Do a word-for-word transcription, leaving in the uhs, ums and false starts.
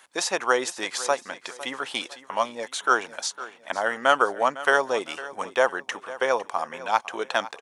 This had raised the excitement to fever heat among the excursionists, and I remember one fair lady who endeavored to prevail upon me not to attempt it.